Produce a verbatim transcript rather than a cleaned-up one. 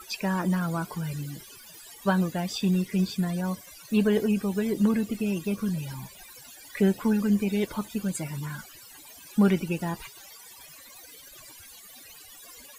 지가 나와 구하니 왕후가 심히 근심하여 입을 의복을 모르드게에게 보내어 그 굵은 배를 벗기고자 하나 모르드게가